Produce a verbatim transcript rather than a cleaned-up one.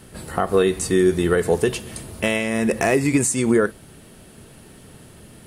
properly to the right voltage. And as you can see, we are